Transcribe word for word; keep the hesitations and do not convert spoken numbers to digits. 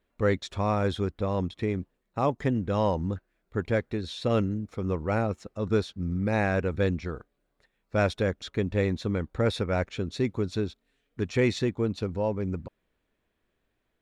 breaks ties with Dom's team. How can Dom protect his son from the wrath of this mad Avenger? Fast X contains some impressive action sequences. The chase sequence involving the